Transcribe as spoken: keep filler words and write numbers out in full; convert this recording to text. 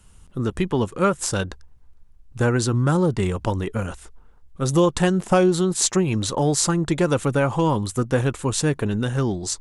And the people of earth said, There is a melody upon the earth, as though ten thousand streams all sang together for their homes that they had forsaken in the hills.